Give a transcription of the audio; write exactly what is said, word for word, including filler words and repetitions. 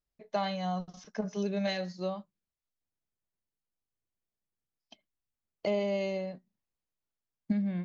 Gerçekten ya sıkıntılı bir mevzu. Ee, hı hı.